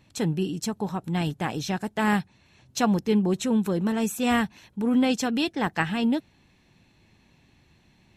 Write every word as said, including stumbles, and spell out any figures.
chuẩn bị cho cuộc họp này tại Jakarta. Trong một tuyên bố chung với Malaysia, Brunei cho biết là cả hai nước